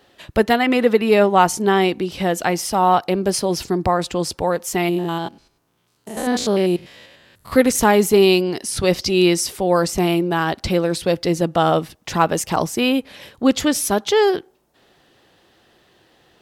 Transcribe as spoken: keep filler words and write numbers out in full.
But then I made a video last night because I saw imbeciles from Barstool Sports saying that, essentially criticizing Swifties for saying that Taylor Swift is above Travis Kelce, which was such a